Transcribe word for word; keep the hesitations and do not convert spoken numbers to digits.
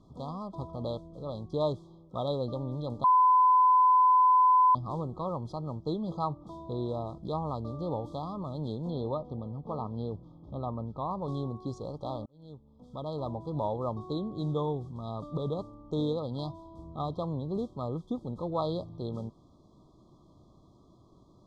Cá thật là đẹp để các bạn chơi. Và đây là trong những dòng cá. Bạn hỏi mình có rồng xanh, rồng tím hay không, thì uh, do là những cái bộ cá mà nó nhiễm nhiều á, thì mình không có làm nhiều, nên là mình có bao nhiêu mình chia sẻ tất cả bạn bấy nhiêu. Và đây là một cái bộ rồng tím Indo mà bê đê ét tia các bạn nha. uh, Trong những cái clip mà lúc trước mình có quay á, thì mình